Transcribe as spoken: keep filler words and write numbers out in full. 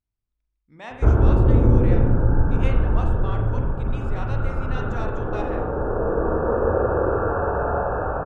ਮੈਂ ਵਿਸ਼ਵਾਸ ਨਹੀਂ ਹੋ ਰਿਹਾ ਕਿ ਇਹ ਨਵਾਂ ਸਮਾਰਟਫੋਨ ਕਿੰਨੀ ਜ਼ਿਆਦਾ ਤੇਜ਼ੀ ਨਾਲ ਚਾਰਜ ਹੁੰਦਾ ਹੈ।